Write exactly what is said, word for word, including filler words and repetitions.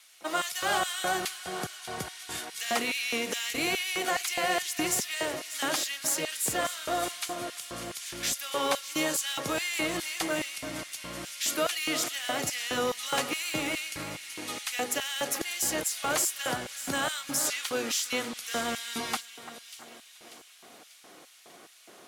Дари, дари надежды свет нашим сердцам, чтоб не забыли мы, что лишь для дел благих этот месяц поста нам Всевышним дан.